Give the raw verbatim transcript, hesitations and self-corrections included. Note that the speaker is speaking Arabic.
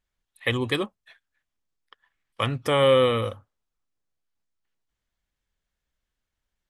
حلو كده. فانت